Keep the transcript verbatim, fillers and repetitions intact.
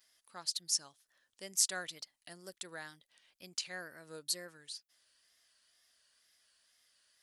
crossed himself, then started and looked around in terror of observers.